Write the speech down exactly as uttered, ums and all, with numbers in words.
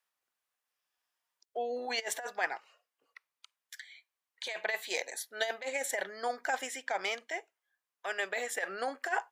Uy, esta es buena. ¿Qué prefieres? ¿No envejecer nunca físicamente o no envejecer nunca